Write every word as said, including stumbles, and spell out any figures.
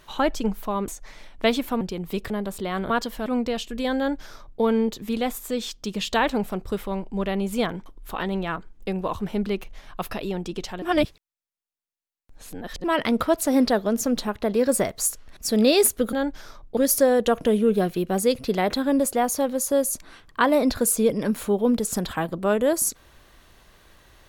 heutigen Form, welche Formen die entwickeln das Lernen und Matheförderung der Studierenden und wie lässt sich die Gestaltung von Prüfungen modernisieren? Vor allen Dingen ja, irgendwo auch im Hinblick auf K I und digitale Technik. Mal ein kurzer Hintergrund zum Tag der Lehre selbst. Zunächst begrüßte Doktor Julia Webersig, die Leiterin des Lehrservices, alle Interessierten im Forum des Zentralgebäudes